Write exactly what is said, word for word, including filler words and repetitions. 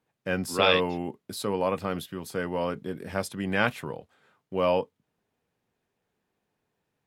And so, right. so a lot of times people say, well, it, it has to be natural. Well,